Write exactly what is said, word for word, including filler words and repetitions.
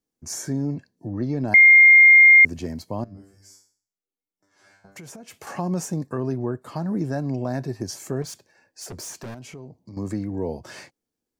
soon reunited with the James Bond movies. After such promising early work, Connery then landed his first substantial movie role.